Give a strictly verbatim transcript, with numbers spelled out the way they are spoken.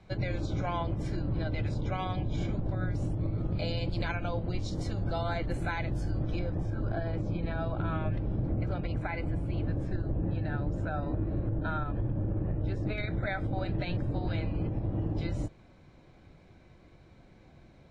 but they're the strong two. You know, they're the strong troopers. And, you know, I don't know which two God decided to give to us, you know. Um, it's going to be excited to see the two, you know. So, um, just very prayerful and thankful and just